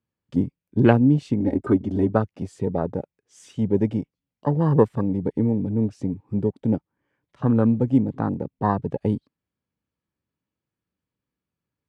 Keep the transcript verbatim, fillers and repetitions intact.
ꯀꯤ ꯂꯥꯟꯃꯤꯁꯤꯡꯅ ꯑꯩꯈꯣꯏꯒꯤ ꯂꯩꯕꯥꯛꯀꯤ ꯁꯦꯕꯥꯗ ꯁꯤꯕꯗꯒꯤ ꯑꯋꯥꯕ ꯐꯪꯂꯤꯕ ꯏꯃꯨꯡ ꯃꯅꯨꯡꯁꯤꯡ ꯍꯨꯟꯗꯣꯛꯇꯨꯅ ꯊꯝꯂꯝꯕꯒꯤ ꯃꯇꯥꯡꯗ ꯄꯥꯕꯗ ꯑꯩ